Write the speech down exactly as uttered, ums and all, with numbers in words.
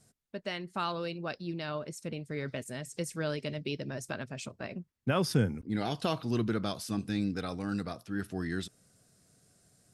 but then following what you know is fitting for your business is really going to be the most beneficial thing. Nelson. You know, I'll talk a little bit about something that I learned about three or four years ago.